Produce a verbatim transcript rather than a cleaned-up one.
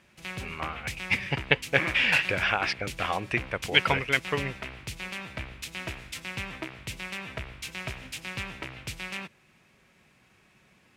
Nej. Det här ska inte han titta på. Vi kommer till en punkt.